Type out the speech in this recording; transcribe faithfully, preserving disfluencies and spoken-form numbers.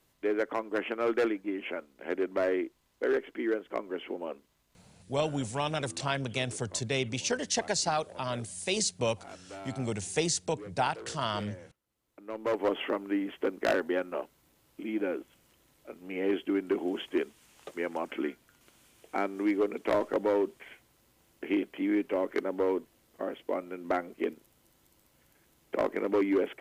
there's a congressional delegation headed by a very experienced Congresswoman. Well, we've run out of time again for today. Be sure to check us out on Facebook. You can go to facebook dot com. A number of us from the Eastern Caribbean now, leaders, and Mia is doing the hosting, Mia Motley. And we're going to talk about Haiti, we're talking about correspondent banking, talking about U S